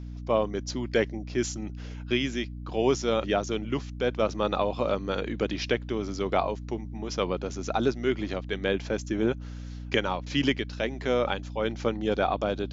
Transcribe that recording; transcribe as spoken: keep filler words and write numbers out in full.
mit Zudecken, Kissen, riesig große, ja so ein Luftbett, was man auch ähm, über die Steckdose sogar aufpumpen muss, aber das ist alles möglich auf dem Melt-Festival. Genau, viele Getränke. Ein Freund von mir, der arbeitet